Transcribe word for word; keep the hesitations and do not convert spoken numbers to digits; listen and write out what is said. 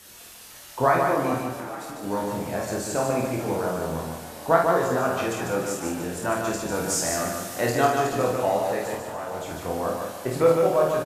Grindcore World Teamcast has so many people around the world. Grindcore is not just about speed, it's not just about the sound, and it's not just about politics or violence or gore. It's about a whole bunch of